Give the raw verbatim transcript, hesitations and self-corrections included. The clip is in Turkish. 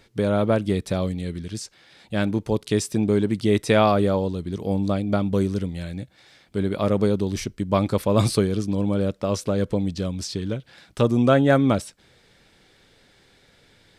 Beraber G T A oynayabiliriz. Yani bu podcast'in böyle bir G T A ayağı olabilir. Online ben bayılırım yani. Böyle bir arabaya doluşup bir banka falan soyarız. Normal hayatta asla yapamayacağımız şeyler. Tadından yenmez.